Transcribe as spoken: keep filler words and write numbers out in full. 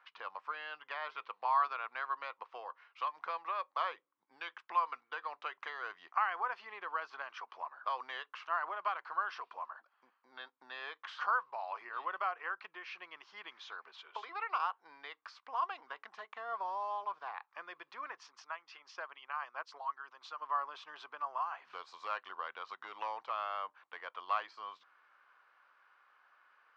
Just tell my friends, guys at the bar that I've never met before. Something comes up, hey, Nick's Plumbing, they're gonna take care of you. All right, what if you need a residential plumber? Oh, Nick's. All right, what about a commercial plumber? N- Nick's. Curveball here. What about air conditioning and heating services? Believe it or not, Nick's Plumbing, they can take care of all of that. And they've been doing it since nineteen seventy-nine. That's longer than some of our listeners have been alive. That's exactly right. That's a good long time. They got the license.